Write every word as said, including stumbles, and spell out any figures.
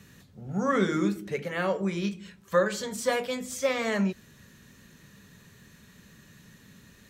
Ruth picking out wheat. First and Second Samuel.